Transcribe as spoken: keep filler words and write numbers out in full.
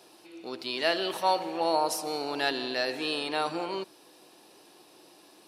قتل الخراصون الذين هم